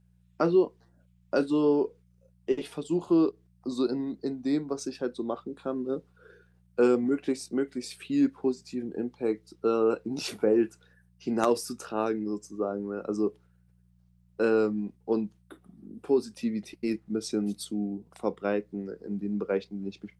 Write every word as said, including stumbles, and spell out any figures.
Also also, ich versuche so in in dem, was ich halt so machen kann, ne, äh, möglichst möglichst viel positiven Impact, äh, in die Welt hinauszutragen sozusagen, ne? Also, ähm, und Positivität 'n bisschen zu verbreiten in den Bereichen, in denen ich mich